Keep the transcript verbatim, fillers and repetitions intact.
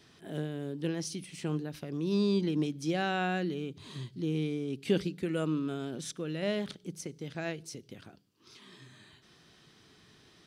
euh, de l'institution de la famille, les médias, les, les curriculums scolaires, et cetera, et cetera.